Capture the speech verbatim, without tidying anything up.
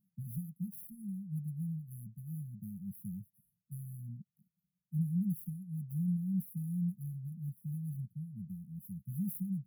But let's say whether you are doubting about yourself, um, you want to start with one more sign of what you feel is important about yourself. Because you said